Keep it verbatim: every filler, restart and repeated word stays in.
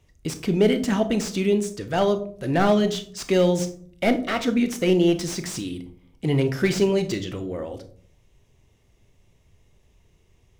is committed to helping students develop the knowledge, skills, and attributes they need to succeed in an increasingly digital world.